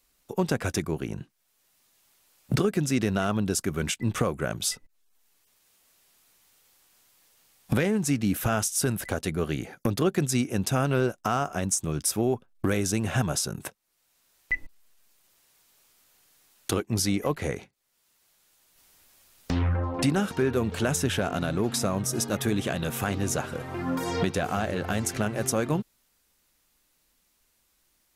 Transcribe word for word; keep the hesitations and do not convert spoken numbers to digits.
Unterkategorien. Drücken Sie den Namen des gewünschten Programms. Wählen Sie die Fast Synth-Kategorie und drücken Sie Internal A eins null zwei Raising Hammer Synth. Drücken Sie OK. Die Nachbildung klassischer Analog-Sounds ist natürlich eine feine Sache. Mit der A L eins Klangerzeugung